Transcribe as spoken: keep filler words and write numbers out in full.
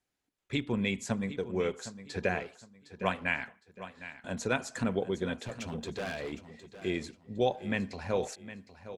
people need something that works today, right now. And so that's kind of what we're going to touch on today, is what mental health